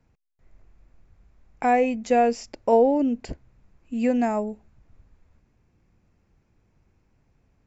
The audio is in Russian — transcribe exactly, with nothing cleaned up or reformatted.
I just owned you now.